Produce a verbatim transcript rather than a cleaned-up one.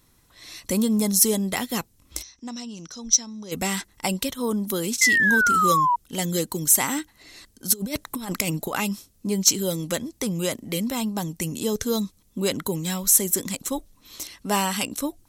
Thế nhưng nhân duyên đã gặp. Năm hai nghìn không trăm mười ba, anh kết hôn với chị Ngô Thị Hường là người cùng xã. Dù biết hoàn cảnh của anh, nhưng chị Hường vẫn tình nguyện đến với anh bằng tình yêu thương, nguyện cùng nhau xây dựng hạnh phúc. Và hạnh phúc